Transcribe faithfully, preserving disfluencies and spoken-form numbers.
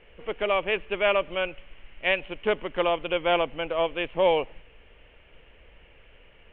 Typical of his development, and so typical of the development of this whole